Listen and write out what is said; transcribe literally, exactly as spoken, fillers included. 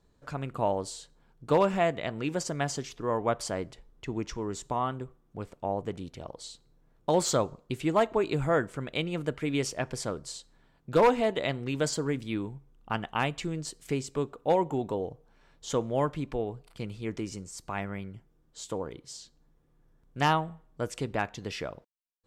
Coming calls, go ahead and leave us a message through our website, to which we'll respond with all the details. Also, if you like what you heard from any of the previous episodes, go ahead and leave us a review on iTunes, Facebook, or Google so more people can hear these inspiring stories. Now, let's get back to the show.